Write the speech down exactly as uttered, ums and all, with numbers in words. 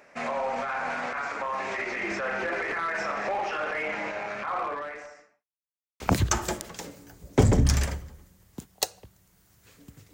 of that Aston Martin G T. So Jeffrey Harris, unfortunately, out of the race.